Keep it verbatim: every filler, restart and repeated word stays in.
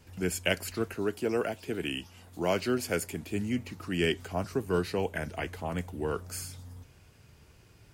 this extracurricular activity, Rogers has continued to create controversial and iconic works.